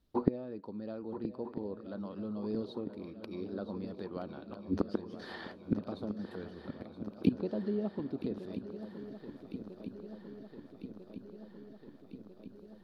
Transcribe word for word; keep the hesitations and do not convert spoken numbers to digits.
búsqueda de comer algo rico por la no, lo novedoso que, que es la comida peruana, ¿no? Entonces, me pasa mucho eso también. ¿Y qué tal te llevas con tu jefe?